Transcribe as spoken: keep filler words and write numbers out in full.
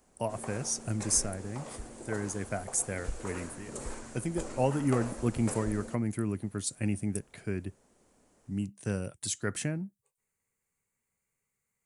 office, I'm deciding there is a fax there waiting for you. I think that all that you are looking for, you are coming through looking for anything that could meet the description.